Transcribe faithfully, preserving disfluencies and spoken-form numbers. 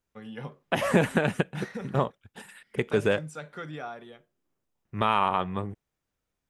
io. No, che Tanto cos'è? un sacco di aria. Mamma mia.